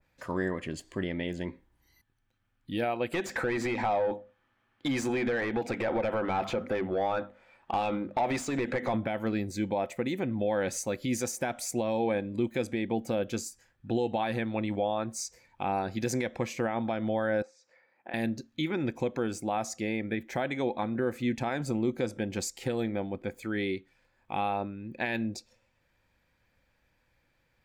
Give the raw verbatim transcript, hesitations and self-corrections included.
career, which is pretty amazing. Yeah, like it's crazy how easily they're able to get whatever matchup they want. Um, obviously, they pick on Beverly and Zubac, but even Morris, like he's a step slow, and Luka's be able to just blow by him when he wants. Uh, he doesn't get pushed around by Morris. And even the Clippers last game, they've tried to go under a few times, and Luka's been just killing them with the three. Um, and